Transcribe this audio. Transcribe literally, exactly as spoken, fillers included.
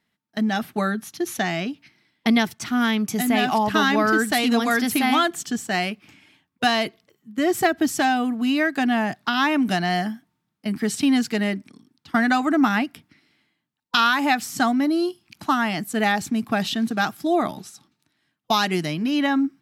enough words to say. Enough time to enough say all the words, to say he, the wants words to he wants to say. But this episode, we are going to, I am going to, and Christina's going to turn it over to Mike. I have so many clients that ask me questions about florals. Why do they need them?